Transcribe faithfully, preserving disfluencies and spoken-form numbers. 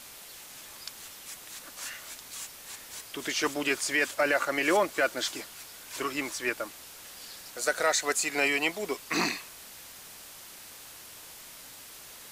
Тут еще будет цвет а-ля хамелеон, пятнышки другим цветом. Закрашивать сильно ее не буду.